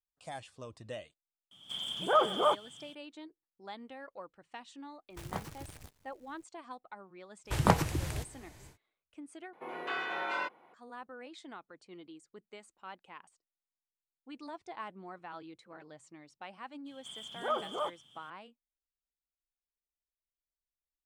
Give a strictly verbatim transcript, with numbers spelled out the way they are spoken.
cash flow today. Is there a real estate agent, lender, or professional in Memphis that wants to help our real estate listeners? Consider collaboration opportunities with this podcast. We'd love to add more value to our listeners by having you assist our investors buy,